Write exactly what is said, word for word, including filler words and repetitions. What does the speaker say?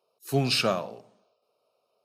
Funchal